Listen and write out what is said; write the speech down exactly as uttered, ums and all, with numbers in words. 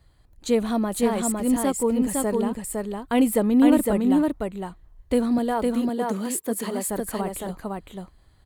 जेव्हा माझ्या आईस्क्रीमचा कोन घसरला आणि जमिनीवर पडला तेव्हा मला अगदी उद्ध्वस्त झाल्यासारखं वाटलं.